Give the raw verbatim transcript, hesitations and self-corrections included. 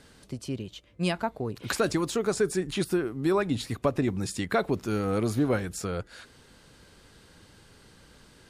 идти речь. Ни о какой. Кстати, вот что касается чисто биологических потребностей, как вот э, развивается...